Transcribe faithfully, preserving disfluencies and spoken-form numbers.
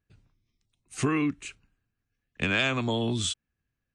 fruit and animals